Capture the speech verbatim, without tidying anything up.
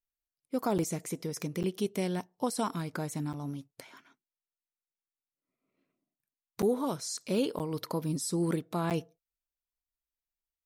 joka lisäksi työskenteli Kiteellä osa-aikaisena lomittajana. Puhos ei ollut kovin suuri paikka.